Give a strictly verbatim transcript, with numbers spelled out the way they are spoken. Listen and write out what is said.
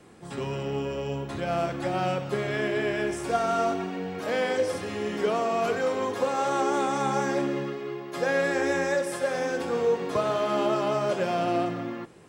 Sobre a cabeça esse óleo vai descendo para